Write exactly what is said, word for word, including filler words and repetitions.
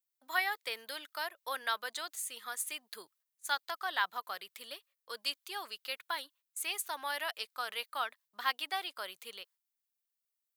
ଉଭୟ ତେନ୍ଦୁଲକର ଓ ନବଜୋତ ସିଂହ ସିଦ୍ଧୁ ଶତକ ଲାଭ କରିଥିଲେ ଓ ଦ୍ୱିତୀୟ ୱିକେଟ୍ ପାଇଁ ସେ ସମୟର ଏକ ରେକର୍ଡ ଭାଗିଦାରୀ କରିଥିଲେ।